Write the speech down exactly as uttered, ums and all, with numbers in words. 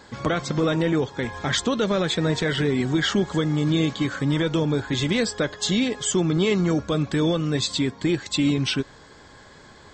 Праца была нялёгкай. А што давалася найцяжэй? Вышукванне нейкіх невядомых звестак ці сумненне ў пантэоннасці тых ці іншых?